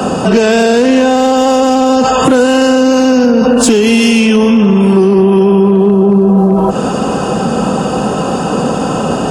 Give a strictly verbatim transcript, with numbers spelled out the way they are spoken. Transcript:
യാത്ര ചെയ്യുന്നു.